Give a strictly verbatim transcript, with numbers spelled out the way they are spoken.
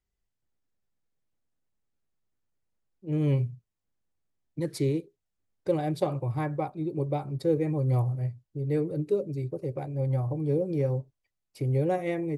Ừ, nhất trí. Tức là em chọn của hai bạn, ví dụ một bạn chơi game hồi nhỏ này thì nếu ấn tượng gì có thể bạn hồi nhỏ không nhớ được nhiều, chỉ nhớ là em ngày